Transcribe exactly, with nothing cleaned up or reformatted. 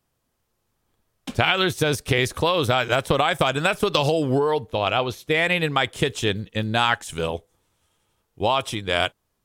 Tyler says case closed. I, that's what I thought, and that's what the whole world thought. I was standing in my kitchen in Knoxville watching that,